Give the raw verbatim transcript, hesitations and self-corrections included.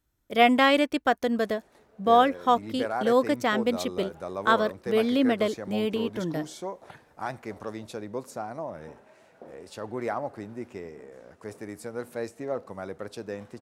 രണ്ടായിരത്തിപത്തൊൻപത് ball hockey ലോക ചാമ്പ്യൻഷിപ്പിൽ അവർ വെള്ളി മെഡൽ നേടിയിട്ടുണ്ട്. Anche in provincia di Bolzano e, e ci auguriamo quindi che questa edizione del festival, come alle precedenti,